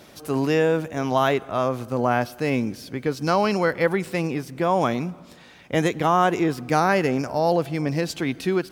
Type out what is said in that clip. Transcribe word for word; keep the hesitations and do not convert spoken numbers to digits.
to live in light of the last things. Because knowing where everything is going and that God is guiding all of human history to its